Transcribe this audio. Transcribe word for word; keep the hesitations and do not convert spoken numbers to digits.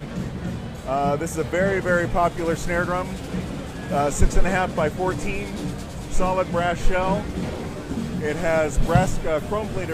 Uh, this is a very, very popular snare drum. Uh, six and a half by fourteen, solid brass shell. It has brass uh, chrome plated